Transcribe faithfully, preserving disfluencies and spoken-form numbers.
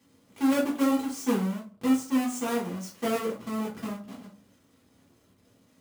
Pierre began to sing. Instant silence fell upon the company.